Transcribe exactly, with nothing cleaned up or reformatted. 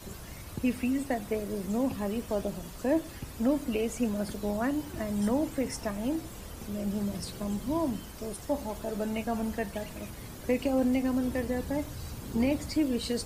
He feels that there is no hurry for the hawker, no place he must go on, and no fixed time when he must come home. तो उसको hawker बनने का मन कर जाता है. फिर क्या बनने का मन कर जाता है? Next he wishes